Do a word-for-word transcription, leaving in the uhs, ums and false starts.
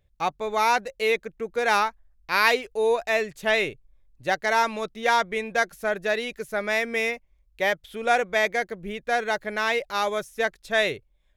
अपवाद एक टुकड़ा आईओएल छै जकरा मोतियाबिन्दक सर्जरीक समयमे कैप्सूलर बैगक भीतर रखनाइ आवश्यक छै।